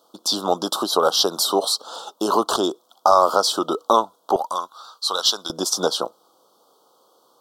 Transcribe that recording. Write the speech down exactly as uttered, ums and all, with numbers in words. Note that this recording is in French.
effectivement détruit sur la chaîne source et recréé à un ratio de un pour un sur la chaîne de destination.